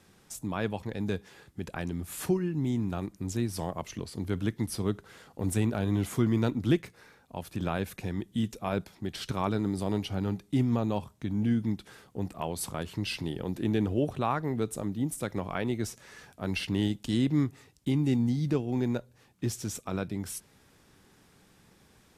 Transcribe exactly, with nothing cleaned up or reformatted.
Mai-Wochenende mit einem fulminanten Saisonabschluss. Und wir blicken zurück und sehen einen fulminanten Blick auf die Livecam Eat-Alp mit strahlendem Sonnenschein und immer noch genügend und ausreichend Schnee. Und in den Hochlagen wird es am Dienstag noch einiges an Schnee geben. In den Niederungen ist es allerdings